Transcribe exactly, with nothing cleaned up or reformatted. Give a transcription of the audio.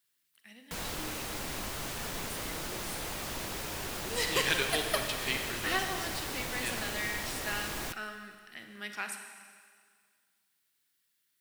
I didn't actually. You had a whole bunch of papers. I had a whole bunch of papers yeah. and other stuff um, in my class.